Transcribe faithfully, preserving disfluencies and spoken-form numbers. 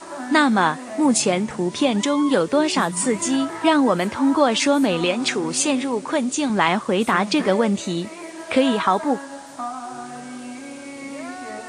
那么，目前图片中有多少刺激？让我们通过说美联储陷入困境来回答这个问题。可以毫不